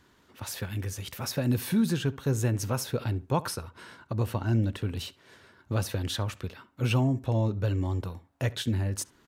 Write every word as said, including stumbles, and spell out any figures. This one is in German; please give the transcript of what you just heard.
Was für ein Gesicht, was für eine physische Präsenz, was für ein Boxer, aber vor allem natürlich, was für ein Schauspieler. Jean-Paul Belmondo, Actionheld,